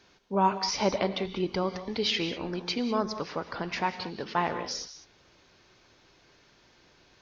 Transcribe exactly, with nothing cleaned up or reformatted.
Rox had entered the adult industry only two months before contracting the virus.